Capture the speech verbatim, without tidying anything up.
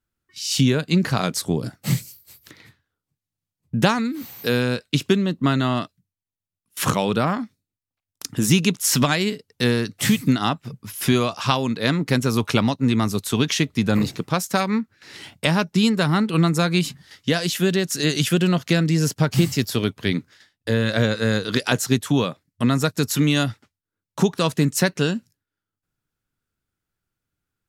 hier in Karlsruhe. Dann, äh, ich bin mit meiner Frau da. Sie gibt zwei äh, Tüten ab für H und M. Kennst ja so Klamotten, die man so zurückschickt, die dann nicht gepasst haben. Er hat die in der Hand und dann sage ich, ja, ich würde jetzt, äh, ich würde noch gern dieses Paket hier zurückbringen, äh, äh, als Retour. Und dann sagt er zu mir, guckt auf den Zettel